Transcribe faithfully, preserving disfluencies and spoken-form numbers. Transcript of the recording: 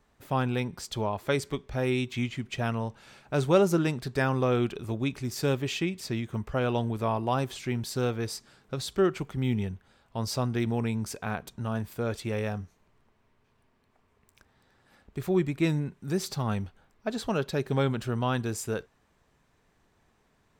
Find links to our Facebook page, YouTube channel, as well as a link to download the weekly service sheet so you can pray along with our live stream service of Spiritual Communion on Sunday mornings at nine thirty a m. Before we begin this time, I just want to take a moment to remind us that